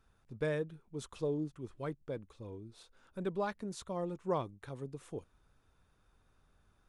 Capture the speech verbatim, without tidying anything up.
The bed was clothed with white bedclothes, and a black and scarlet rug covered the foot.